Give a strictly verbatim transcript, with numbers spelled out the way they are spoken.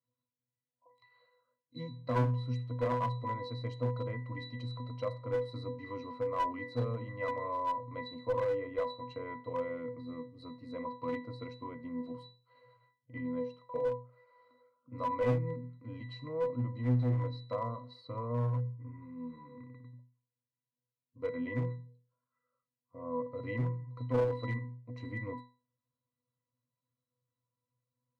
И там също така, аз поне не се сещам къде е туристическата част, където се забиваш в една улица и няма местни хора и е ясно, че то е за, за да ти вземат парите срещу един вурст или нещо такова. На мен лично любимите ми места са м- Берлин, а, Рим, като в Рим очевидно